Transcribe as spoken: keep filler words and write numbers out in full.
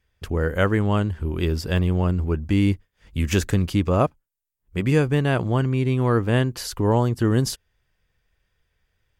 to where everyone who is anyone would be, you just couldn't keep up? Maybe you have been at one meeting or event scrolling through Instagram.